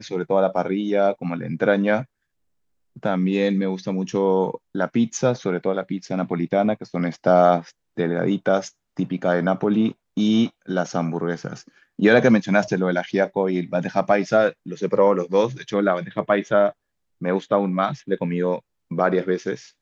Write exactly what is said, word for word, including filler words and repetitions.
sobre todo a la parrilla, como la entraña. También me gusta mucho la pizza, sobre todo la pizza napolitana, que son estas delgaditas típica de Nápoli, y las hamburguesas. Y ahora que mencionaste lo del ajiaco y el bandeja paisa, los he probado los dos. De hecho, la bandeja paisa me gusta aún más, la he comido varias veces.